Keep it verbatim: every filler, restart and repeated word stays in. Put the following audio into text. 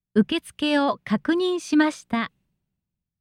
受付を確認しました。